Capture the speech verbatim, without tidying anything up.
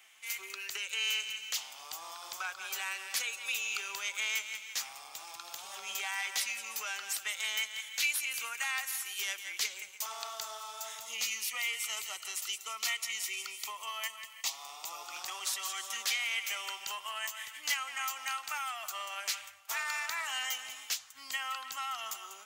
Full day, Babylon take me away. Carry I to one's bed. This is what I see every day. Use razor, cut the stick of matches in four. But we don't sure to get no more. No, no, no more. I, no more.